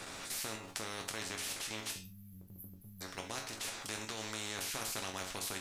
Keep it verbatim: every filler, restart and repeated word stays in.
sunt treizeci și cinci diplomatici. Din două mii șase n-a mai fost o